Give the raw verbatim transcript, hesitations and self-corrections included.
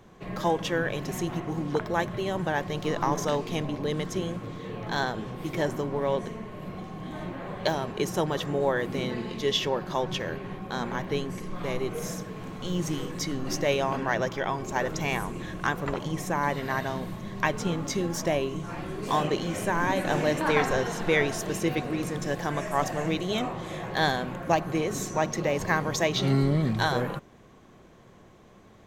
culture and to see people who look like them, but I think it also can be limiting um, because the world um, is so much more than just short culture. Um, I think that it's easy to stay on, right, like your own side of town. I'm from the east side, and I don't, I tend to stay on the east side unless there's a very specific reason to come across Meridian, um, like this, like today's conversation. Mm-hmm. Um,